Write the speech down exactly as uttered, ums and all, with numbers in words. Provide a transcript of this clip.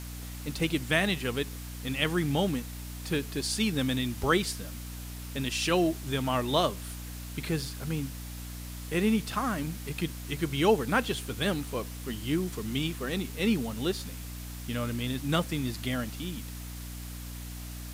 and take advantage of it in every moment to, to see them and embrace them and to show them our love. Because, I mean, at any time, it could it could be over. Not just for them, for, for you, for me, for any anyone listening. You know what I mean? It, nothing is guaranteed.